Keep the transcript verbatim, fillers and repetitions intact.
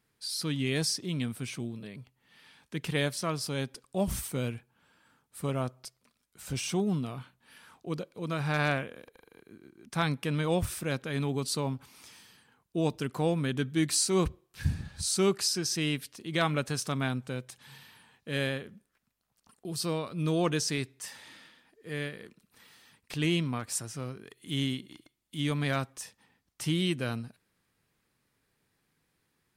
så ges ingen försoning. Det krävs alltså ett offer för att försona. Och det, och det här tanken med offret är något som återkommer. Det byggs upp successivt i Gamla testamentet. Eh, och så når det sitt eh, klimax alltså, i, i och med att tiden